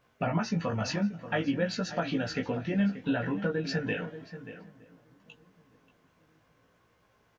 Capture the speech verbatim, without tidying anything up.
Para más información, hay diversas páginas que contienen la ruta del sendero.